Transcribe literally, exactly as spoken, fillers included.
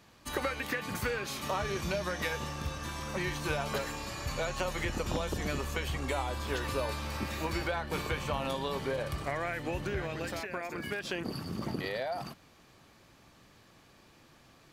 Come back to catching fish. I just never get used to that, but that's how we get the blessing of the fishing gods here. So we'll be back with fish on in a little bit. All right, we'll do. I'll let you. Robin fishing. Yeah.